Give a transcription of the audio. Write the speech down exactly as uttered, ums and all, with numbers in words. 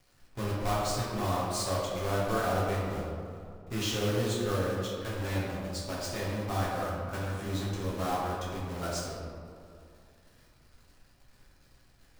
When Plastic Mom sought to drive her out of England, he showed his courage and manliness by standing by her and refusing to allow her to be molested.